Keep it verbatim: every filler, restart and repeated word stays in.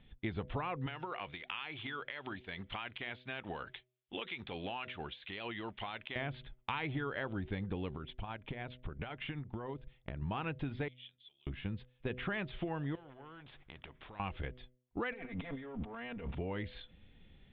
is a proud member of the I Hear Everything Podcast Network. Looking to launch or scale your podcast? I Hear Everything delivers podcast production, growth, and monetization solutions that transform your words into profit. Ready to give your brand a voice?